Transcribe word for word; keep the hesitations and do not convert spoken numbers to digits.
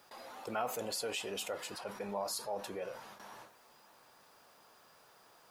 The mouth and associated structures have been lost altogether.